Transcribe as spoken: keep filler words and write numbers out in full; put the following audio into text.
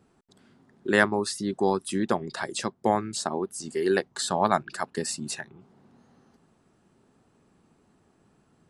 你有冇試過主動提出幫手自己力所能及嘅事情